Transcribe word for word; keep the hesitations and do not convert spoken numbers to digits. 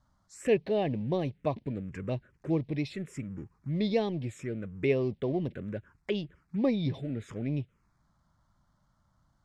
ꯁꯔꯀꯥꯔꯅ ꯃꯥꯏ ꯄꯥꯛꯄ ꯉꯝꯗ꯭ꯔꯕ ꯀꯣꯔꯄꯣꯔꯦꯁꯟꯁꯤꯡꯕꯨ ꯃꯤꯌꯥꯝꯒꯤ ꯁꯦꯜꯅ ꯕꯦꯜ ꯇꯧꯕ ꯃꯇꯝꯗ ꯑꯩ ꯃꯩ ꯍꯧꯅ ꯁꯥꯎꯅꯤꯡꯉꯤ꯫